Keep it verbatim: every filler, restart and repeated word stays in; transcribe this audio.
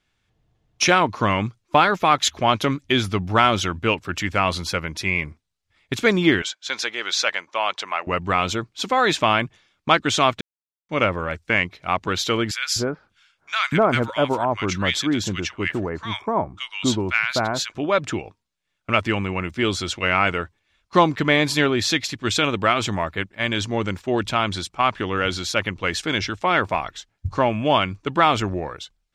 Ciao Chrome, Firefox Quantum is the browser built for two thousand seventeen. It's been years since I gave a second thought to my web browser. Safari's fine. Microsoft, whatever, I think. Opera still exists. None, None have, have ever offered much reason to switch away from Chrome, Google's, Google's fast, fast, simple web tool. I'm not the only one who feels this way either. Chrome commands nearly sixty percent of the browser market and is more than four times as popular as the second-place finisher Firefox. Chrome won the browser wars.